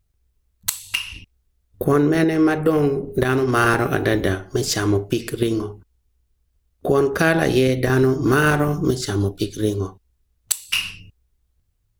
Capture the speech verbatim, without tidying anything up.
Kwon mene madong dano maro adada me chamo pig ringo. Kwon kala ye dano maro me chamo pig ringo.